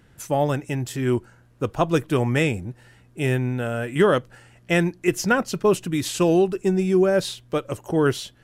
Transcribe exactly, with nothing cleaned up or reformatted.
fallen into the public domain in uh, Europe. And it's not supposed to be sold in the U S, but of course